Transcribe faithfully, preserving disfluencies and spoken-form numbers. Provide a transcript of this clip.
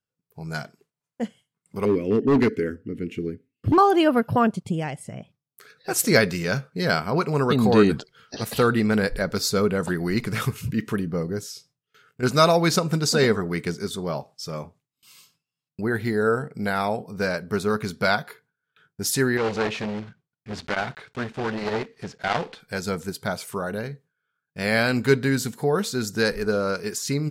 on that. But oh well, we'll get there eventually. Quality over quantity, I say. That's the idea. Yeah, I wouldn't want to record Indeed. a thirty-minute episode every week. That would be pretty bogus. There's not always something to say every week as, as well. So we're here now that Berserk is back. The serialization is back. three forty-eight is out as of this past Friday. And good news, of course, is that it, uh, it seems